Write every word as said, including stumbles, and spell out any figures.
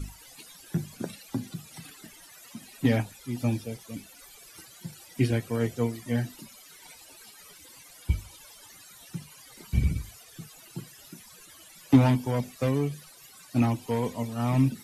Yeah, he's on second. He's like right over here. You want to go up those, and I'll go around.